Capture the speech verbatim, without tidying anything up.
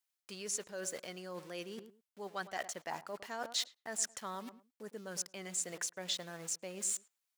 Do you suppose that any old lady will want that tobacco pouch?" asked Tom, with the most innocent expression on his face.